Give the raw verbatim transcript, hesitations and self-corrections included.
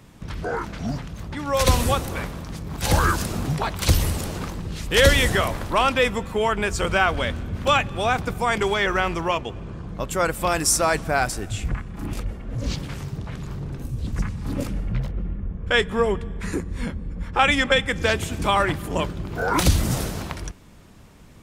You rode on what thing? What? Here you go. Rendezvous coordinates are that way. But we'll have to find a way around the rubble. I'll try to find a side passage. Hey, Groot. How do you make a dead Chitauri float?